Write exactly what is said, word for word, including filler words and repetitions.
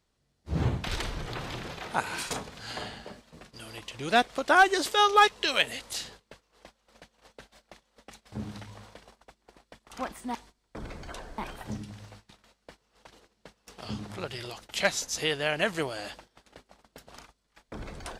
Ah, no need to do that, but I just felt like doing it. What's next? Oh, bloody locked chests here, there, and everywhere.